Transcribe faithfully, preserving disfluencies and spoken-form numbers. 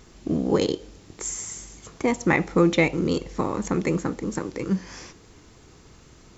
wait that's my project mate for something something something